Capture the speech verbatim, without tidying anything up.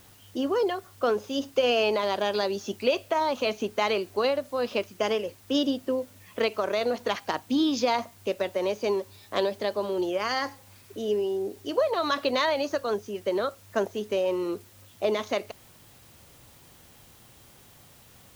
Y bueno, consiste en agarrar la bicicleta, ejercitar el cuerpo, ejercitar el espíritu, recorrer nuestras capillas que pertenecen a nuestra comunidad. Y, y bueno, más que nada en eso consiste, ¿no? Consiste en, en acercar